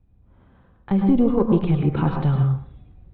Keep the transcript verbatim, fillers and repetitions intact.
I still do hope it can be passed down.